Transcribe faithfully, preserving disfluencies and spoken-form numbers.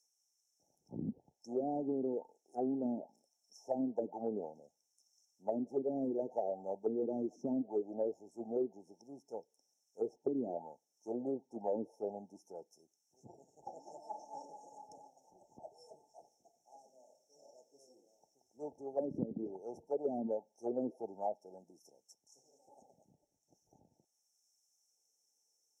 ti auguro a una santa comunione. Mangerai la carne, beverai il sangue di nostro Signore Gesù Cristo e speriamo che l'ultimo esso non ti strozzi. L'ultimo esso non ti strozzi e speriamo che l'esso rimasto non ti strozzi.